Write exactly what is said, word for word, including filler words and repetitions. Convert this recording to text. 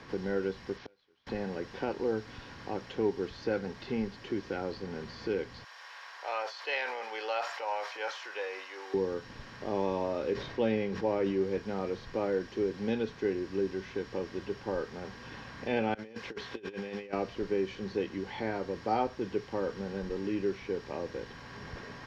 Emeritus Professor Stanley Cutler, October seventeenth, two thousand six. Uh, Stan, when we left off yesterday, you were uh, explaining why you had not aspired to administrative leadership of the department. And I'm interested in any observations that you have about the department and the leadership of it.